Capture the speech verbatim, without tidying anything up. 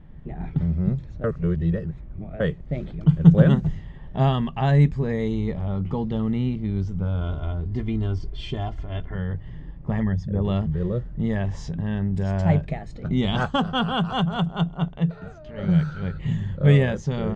Yeah. Mm-hmm. So. Do it, well, hey. Thank you. And Flynn? um, I play uh, Goldoni, who's the uh, Davina's chef at her glamorous villa. Villa? Yes, and uh, it's typecasting. Yeah. It's true, actually. But oh, yeah, so.